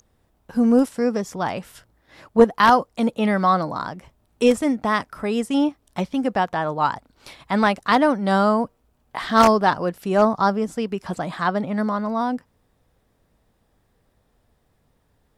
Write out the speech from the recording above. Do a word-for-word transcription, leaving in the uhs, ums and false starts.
who move through this life without an inner monologue. Isn't that crazy? I think about that a lot. And like, I don't know how that would feel, obviously, because I have an inner monologue.